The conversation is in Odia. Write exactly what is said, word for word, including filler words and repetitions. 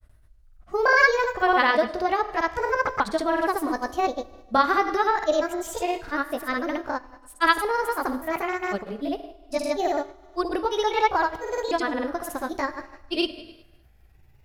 ହୁମାୟୁନଙ୍କ ରାଜତ୍ୱର ପ୍ରଥମ ପାଞ୍ଚ ବର୍ଷ ମଧ୍ୟରେ ବାହାଦୁର ଏବଂ ଶେର୍ ଖାଁ ସେମାନଙ୍କ ଶାସନ ସମ୍ପ୍ରସାରଣ କରିଥିଲେ, ଯଦିଓ ପୂର୍ବ ଦିଗରେ ପର୍ତ୍ତୁଗୀଜମାନଙ୍କ ସହିତ